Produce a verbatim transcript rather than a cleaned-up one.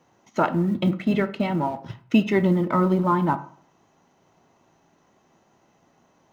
Sutton and Peter Camel featured in an early lineup.